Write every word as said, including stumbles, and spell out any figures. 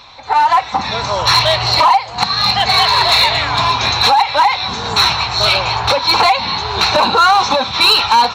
Product. What? What? What? What'd you say? The hooves, the feet. Uh,